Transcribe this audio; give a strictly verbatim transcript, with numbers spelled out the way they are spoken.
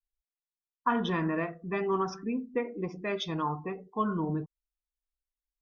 Al genere vengono ascritte le specie note col nome